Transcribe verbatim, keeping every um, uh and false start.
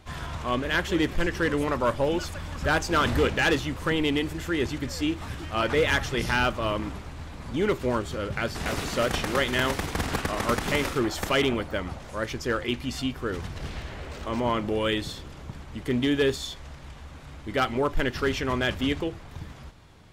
Um, and actually, they penetrated one of our hulls. That's not good. That is Ukrainian infantry. As you can see, uh, they actually have um, uniforms uh, as, as such. And right now, uh, our tank crew is fighting with them. Or I should say our A P C crew. Come on, boys. You can do this. We got more penetration on that vehicle.